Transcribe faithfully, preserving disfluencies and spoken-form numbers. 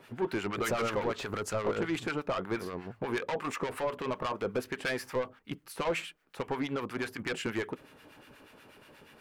buty, żeby dojść do szkoły. Płocie wracały. Oczywiście, że tak, więc mówię, oprócz komfortu naprawdę bezpieczeństwo i coś, co powinno w dwudziestym pierwszym wieku